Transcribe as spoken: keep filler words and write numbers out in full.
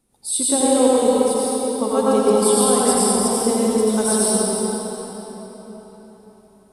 Supérieur aux critiques, provoque des tensions avec son entité d'administration.